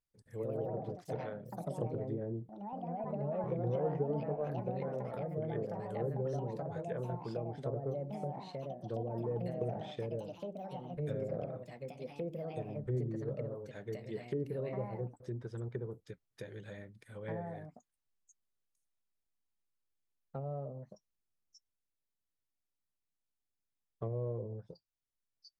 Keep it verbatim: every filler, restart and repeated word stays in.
هواية برضه الفترة دي يعني. الهوايات زمان طبعا زي ما كل يعني هوايات زمان مشت- هتلاقيها كلها مشتركة. اللي هو بقى اللعب الكورة في الشارع، آه البيلي بقى والحاجات دي. احكي لي كده برضه حاجات انت زمان كده كنت بتعملها يعني كهواية يعني. اه